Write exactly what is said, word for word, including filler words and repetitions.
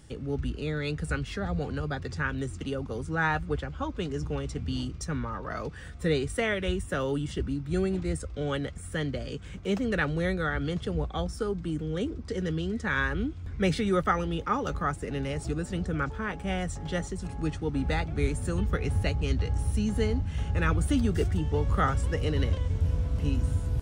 it will be airing, because I'm sure I won't know by the time this video goes live, which I'm hoping is going to be tomorrow. Today is Saturday, so you should be viewing this on Sunday. Anything that I'm wearing or I mention will also be linked in the meantime. Make sure you are following me all across the internet. So you're listening to my podcast, Justice, which will be back very soon for its second season. And I will see you good people across the internet. Peace.